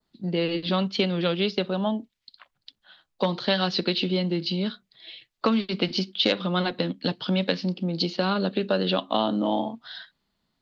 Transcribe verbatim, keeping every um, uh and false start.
des gens tiennent aujourd'hui, c'est vraiment contraire à ce que tu viens de dire. Comme je t'ai dit, tu es vraiment la, la première personne qui me dit ça. La plupart des gens, oh non,